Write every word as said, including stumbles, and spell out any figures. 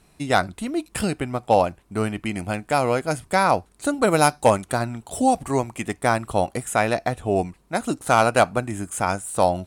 อย่างที่ไม่เคยเป็นมาก่อนโดยในปีหนึ่งพันเก้าร้อยเก้าสิบเก้าซึ่งเป็นเวลาก่อนการควบรวมกิจการของ Exile และ At Home นักศึกษาระดับบัณฑิตศึกษาสอง